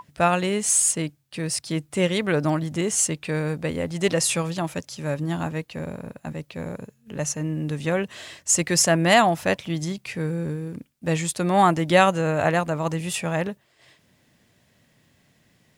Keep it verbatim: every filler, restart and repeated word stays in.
Parler, c'est que ce qui est terrible dans l'idée, c'est que bah, y a l'idée de la survie en fait qui va venir avec euh, avec euh, la scène de viol. C'est que sa mère en fait lui dit que bah, justement un des gardes a l'air d'avoir des vues sur elle.